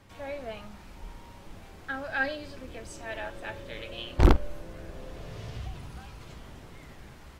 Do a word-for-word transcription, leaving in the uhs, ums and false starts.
Driving. I'll, I'll usually give shoutouts after the game.